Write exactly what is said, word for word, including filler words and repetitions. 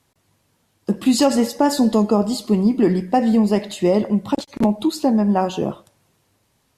Plusieurs espaces sont encore disponibles, les pavillons actuels ont pratiquement tous la même largeur.